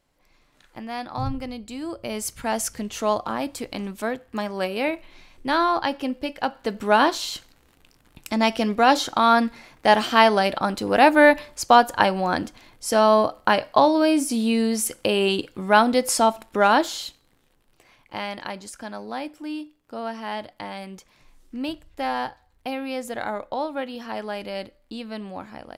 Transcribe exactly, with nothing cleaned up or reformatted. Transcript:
And then all I'm gonna do is press control I to invert my layer. Now I can pick up the brush and I can brush on that highlight onto whatever spots I want. So I always use a rounded soft brush, and I just kind of lightly go ahead and make the areas that are already highlighted even more highlighted.